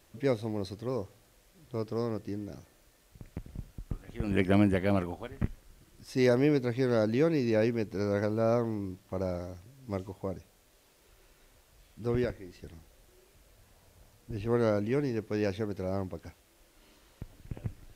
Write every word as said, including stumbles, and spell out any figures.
Somos nosotros dos. Los otros dos no tienen nada. ¿Lo trajeron directamente acá a Marcos Juárez? Sí, a mí me trajeron a Lyon y de ahí me trasladaron para Marcos Juárez. Dos viajes hicieron. Me llevaron a Lyon y después de allá me trasladaron para acá.